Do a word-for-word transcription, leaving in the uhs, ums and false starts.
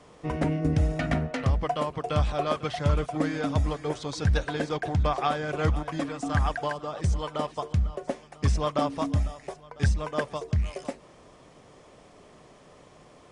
نابا حلابة شارف ويا هبلا نورسو سدح ليدا كودا عايا راقو دينا ساعة بادا إسلا دافا إسلا دافا إسلا دافا